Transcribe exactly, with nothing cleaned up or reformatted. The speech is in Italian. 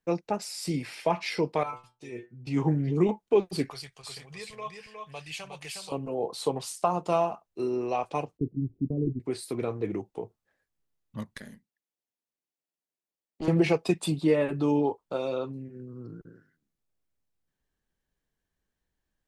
In realtà sì, faccio parte di un gruppo, se così possiamo dirlo, ma diciamo che sono, sono stata la parte principale di questo grande gruppo. Ok. Io invece a te ti chiedo, ehm,